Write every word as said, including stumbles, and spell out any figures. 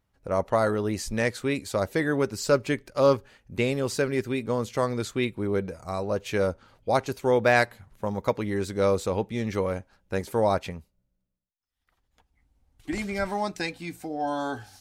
that I'll probably release next week. So I figured with the subject of Daniel's seventieth week going strong this week, we would uh, let you watch a throwback from a couple years ago. So I hope you enjoy. Thanks for watching. Good evening, everyone. Thank you for